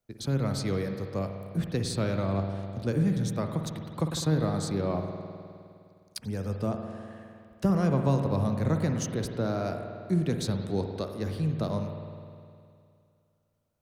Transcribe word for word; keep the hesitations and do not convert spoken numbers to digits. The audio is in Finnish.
sairaansijojen tota, yhteissairaala. Tulee yhdeksänsataakaksikymmentäkaksi sairaansijaa. Ja tota, tää on aivan valtava hanke. Rakennus kestää yhdeksän vuotta ja hinta on